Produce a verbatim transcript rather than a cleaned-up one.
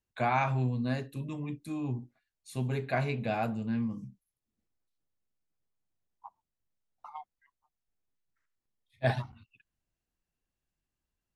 carro, né? Tudo muito sobrecarregado, né, mano?